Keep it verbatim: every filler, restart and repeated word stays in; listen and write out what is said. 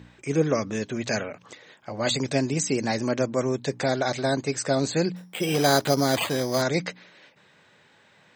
ኢሉሎ በትዊተር ዋሽንግተን ዲሲ ናይ ዝመደበሩ ትካል አትላንቲክስ ካውንስል ክኢላ ቶማስ ዋሪክ